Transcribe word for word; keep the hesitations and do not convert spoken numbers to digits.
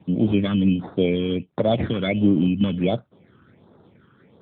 używanym w pracy, radiu i mediach.